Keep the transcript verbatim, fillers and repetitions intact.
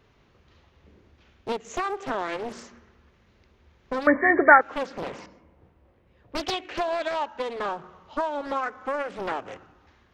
It's sometimes, when we think about Christmas, we get caught up in the Hallmark version of it.